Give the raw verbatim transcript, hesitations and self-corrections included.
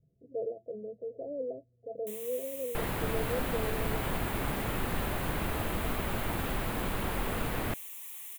de la famosa Isabela, que reniega del matrimonio de